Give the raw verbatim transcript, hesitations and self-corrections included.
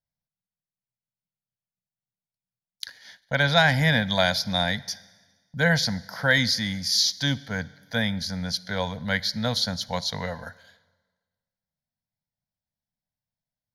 But as I hinted last night, there are some crazy, stupid things in this bill that makes no sense whatsoever.